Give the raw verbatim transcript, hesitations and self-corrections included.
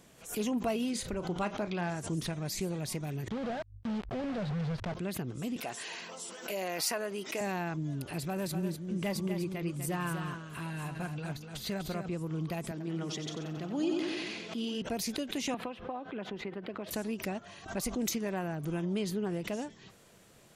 És un país preocupat per la conservació de la seva natura i un dels més estables d'Amèrica. Eh, S'ha de dir que es va des desmilitaritzar eh, per la seva pròpia voluntat el mil nou-cents quaranta-vuit i per si tot això fos poc, la societat de Costa Rica va ser considerada durant més d'una dècada